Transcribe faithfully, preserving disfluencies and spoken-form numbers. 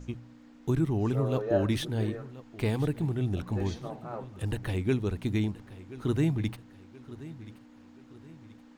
ഒരു റോളിനുള്ള ഓഡിഷനായി ക്യാമറയ്ക്ക് മുന്നിൽ നിൽക്കുമ്പോൾ എൻ്റെ കൈകൾ വിറയ്ക്കുകയും ഹൃദയം ഇടിക്കും.